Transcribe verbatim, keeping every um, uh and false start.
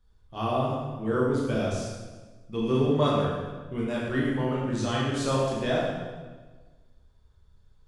Ah, where was Bess, the little mother who in that brief moment resigned herself to death?